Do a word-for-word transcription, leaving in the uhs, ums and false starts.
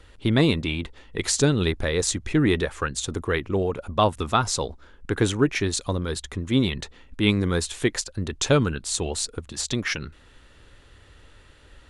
He may indeed externally pay a superior deference to the great lord above the vassal, because riches are the most convenient, being the most fixed and determinate source of distinction.